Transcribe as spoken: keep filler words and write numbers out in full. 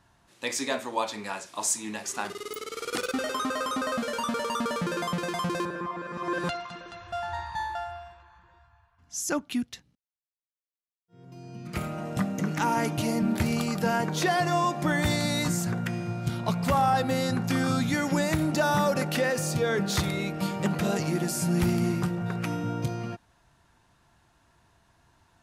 Thanks again for watching, guys. I'll see you next time. So cute. And I can be the gentle breeze. I'll climb in through your window to kiss your cheek and put you to sleep.